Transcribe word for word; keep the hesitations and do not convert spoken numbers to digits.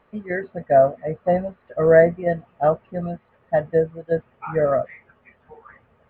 Many years ago, a famous Arabian alchemist had visited Europe.